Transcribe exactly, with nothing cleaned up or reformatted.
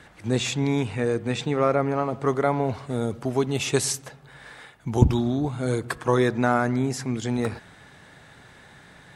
Dnešní, dnešní vláda měla na programu původně šest bodů k projednání. Samozřejmě